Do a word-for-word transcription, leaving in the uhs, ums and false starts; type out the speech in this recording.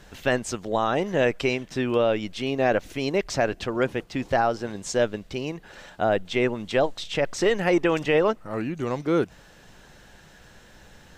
defensive line. Uh, came to uh, Eugene out of Phoenix. Had a terrific two thousand seventeen. Uh, Jalen Jelks checks in. How you doing, Jalen? How are you doing? I'm good.